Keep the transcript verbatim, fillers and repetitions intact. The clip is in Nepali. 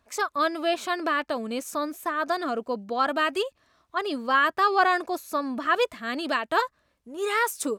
प्रत्यक्ष अन्वेषणबाट हुने संसाधनहरूको बर्बादी अनि वातावरणको सम्भावित हानिबाट निराश छु।